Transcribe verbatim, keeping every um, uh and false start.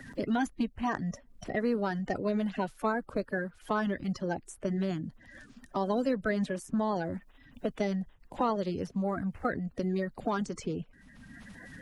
It must be patent to everyone that women have far quicker, finer intellects than men, although their brains are smaller, but then quality is more important than mere quantity.